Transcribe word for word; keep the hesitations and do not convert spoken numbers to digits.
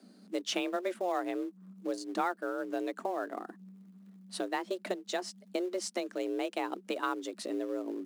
The chamber before him was darker than the corridor, so that he could just indistinctly make out the objects in the room.